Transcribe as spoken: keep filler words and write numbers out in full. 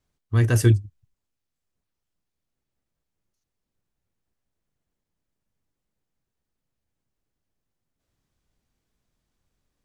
Como é que tá seu dia?